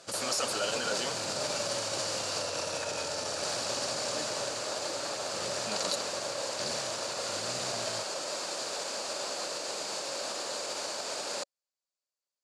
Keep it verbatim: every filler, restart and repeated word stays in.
مثلا في الاغاني القديمه